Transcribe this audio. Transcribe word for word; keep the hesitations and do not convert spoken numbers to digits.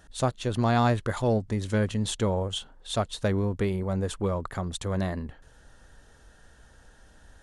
Such as my eyes behold these virgin stores, such they will be when this world comes to an end.